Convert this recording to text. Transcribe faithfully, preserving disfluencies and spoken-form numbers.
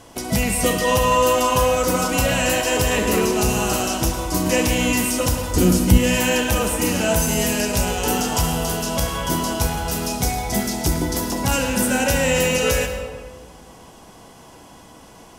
Mi socorro viene de Jehová, que hizo los cielos y la tierra. Alzaré